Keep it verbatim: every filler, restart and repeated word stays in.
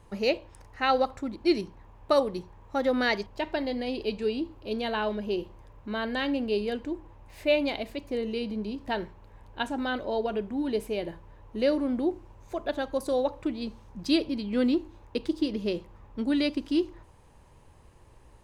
he ha waktuji ɗiɗi pawɗi hojomaji capanɗe nayyi e joyi e ñalawma he ma nangue ngue yaltu feeña e feccere leydi ndi tan asaman o waɗa duule seeɗa lewru ndu fuɗɗata ko so waktuji jeeɗiɗi joni e kikiɗe he ngule kiki